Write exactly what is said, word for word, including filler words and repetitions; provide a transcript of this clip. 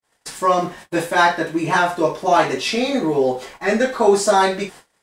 from the fact that we have to apply the chain rule and the cosine